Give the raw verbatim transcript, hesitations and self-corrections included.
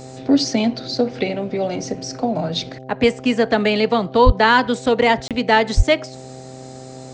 por cento sofreram violência psicológica. A pesquisa também levantou dados sobre a atividade sexual